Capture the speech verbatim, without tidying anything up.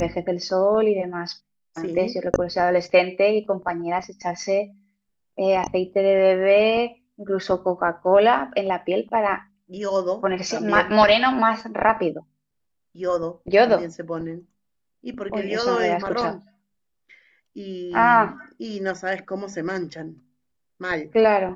Viajes del Sol y demás. Antes, Sí. yo recuerdo ser adolescente y compañeras echarse eh, aceite de bebé, incluso Coca-Cola en la piel para Yodo ponerse ma- también. moreno más rápido. Yodo Yodo. también se ponen. Y porque el Uy, eso no yodo lo había es escuchado. marrón. Y, Ah, y no sabes cómo se manchan. Mal. claro.